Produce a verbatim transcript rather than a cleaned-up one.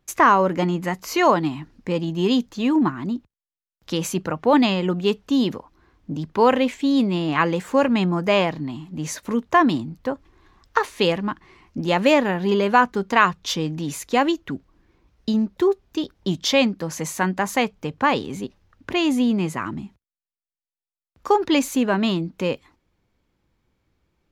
sta organizzazione per i diritti umani, che si propone l'obiettivo di porre fine alle forme moderne di sfruttamento, afferma di aver rilevato tracce di schiavitù in tutti i centosessantasette paesi presi in esame. Complessivamente,